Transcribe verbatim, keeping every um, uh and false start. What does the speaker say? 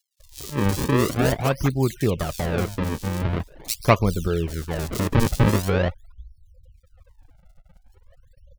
How people would feel about that. Talking with the Brewers as well.